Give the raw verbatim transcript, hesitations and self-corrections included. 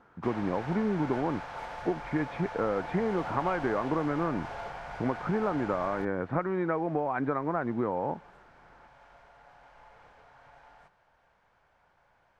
있거든요. 후륜 구동은 꼭 뒤에 체, 어, 체인을 감아야 돼요. 안 그러면은 정말 큰일 납니다. 예, 사륜이라고 뭐 안전한 건 아니고요.